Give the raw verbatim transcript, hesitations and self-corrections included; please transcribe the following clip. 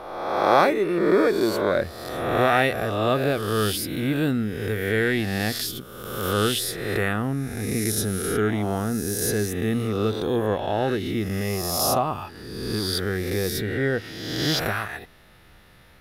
I didn't do it this way. I, I love that verse. Even the very next verse down, I think it's in thirty-one, it says, then he looked over all that he had made and saw. It was very good. So here, here's God.